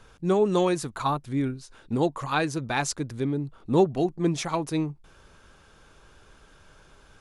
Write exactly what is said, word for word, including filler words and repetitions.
No noise of cart wheels, no cries of basket women, no boatmen shouting.